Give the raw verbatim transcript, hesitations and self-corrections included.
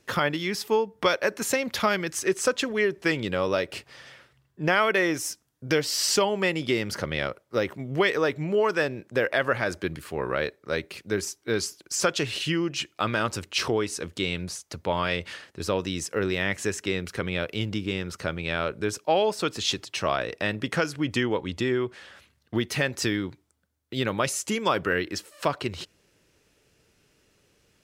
kind of useful, but at the same time, it's it's such a weird thing, you know, like nowadays there's so many games coming out, like way, like more than there ever has been before, right? Like there's there's such a huge amount of choice of games to buy. There's all these early access games coming out, indie games coming out. There's all sorts of shit to try. And because we do what we do, we tend to, you know, my Steam library is fucking